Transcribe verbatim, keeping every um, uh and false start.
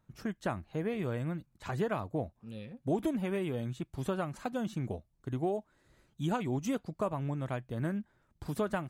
출장, 해외여행은 자제를 하고 네. 모든 해외여행 시 부서장 사전 신고 그리고 이하 요주의 국가 방문을 할 때는 부서장